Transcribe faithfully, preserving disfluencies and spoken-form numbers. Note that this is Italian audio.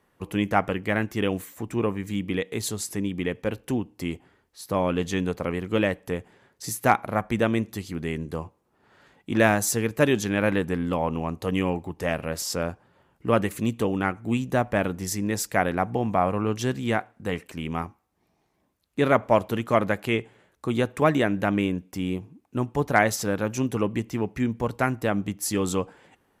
opportunità per garantire un futuro vivibile e sostenibile per tutti, sto leggendo tra virgolette, si sta rapidamente chiudendo. Il segretario generale dell'ONU, Antonio Guterres, lo ha definito una guida per disinnescare la bomba a orologeria del clima. Il rapporto ricorda che con gli attuali andamenti non potrà essere raggiunto l'obiettivo più importante e ambizioso